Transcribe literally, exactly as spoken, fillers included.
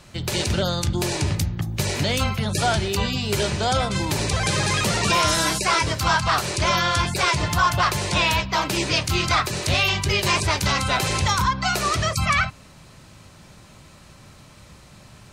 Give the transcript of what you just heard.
Quebrando, nem pensar em ir andando. Dança do Copa, dança do Copa, é tão divertida, entre nessa dança.